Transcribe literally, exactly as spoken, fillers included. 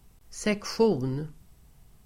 sektion